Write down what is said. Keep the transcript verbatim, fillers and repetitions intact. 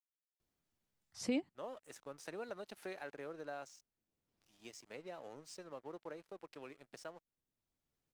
¿Sí? ¿no? Es cuando salimos en la noche fue alrededor de las diez y media, once, no me acuerdo por ahí fue porque volvi- empezamos.